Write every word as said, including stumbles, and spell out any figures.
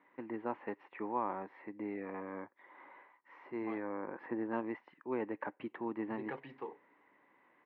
des assets, tu vois, c'est des, euh, c'est, ouais. euh, c'est des investis, ouais, des capitaux, des investissements. Des capitaux.